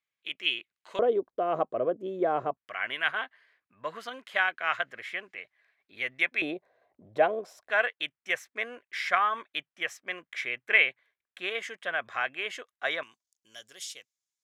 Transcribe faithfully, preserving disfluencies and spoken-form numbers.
इति खुरयुक्ताः पर्वतीयाः प्राणिनः बहुसङ्ख्याकाः दृश्यन्ते, यद्यपि ज़ङ्ग्स्कर् इत्यस्मिन् शाम् इत्यस्मिन् क्षेत्रे केषुचन भागेषु अयं न दृश्यते।